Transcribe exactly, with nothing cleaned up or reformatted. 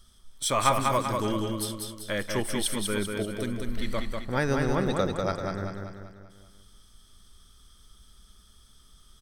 So I haven't got the gold uh, trophies for the bowling either. Am I the only one that got that?